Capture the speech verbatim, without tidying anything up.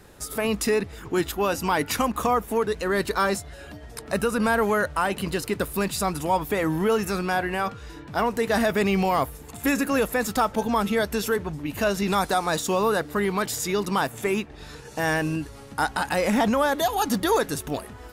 fainted, which was my trump card for the Reg Ice. It doesn't matter where I can just get the flinches on this Wobbuffet. It really doesn't matter now. I don't think I have any more physically offensive type Pokemon here at this rate, but because he knocked out my Swallow, that pretty much sealed my fate, and I, I, I had no idea what to do at this point.